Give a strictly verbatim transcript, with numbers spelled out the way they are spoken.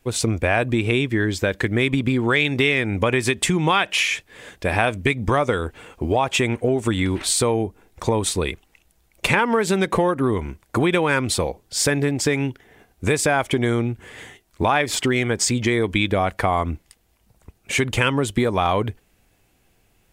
with some bad behaviors that could maybe be reined in, but is it too much to have Big Brother watching over you so closely? Cameras in the courtroom. Guido Amsel, sentencing this afternoon. Live stream at C J O B dot com. Should cameras be allowed